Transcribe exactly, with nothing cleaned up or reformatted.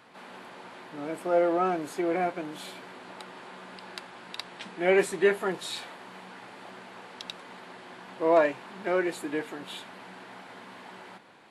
Now let's let it run, see what happens. Notice the difference. Boy, notice the difference.